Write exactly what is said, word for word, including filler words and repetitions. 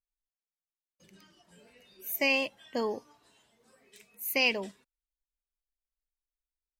Cero, cero.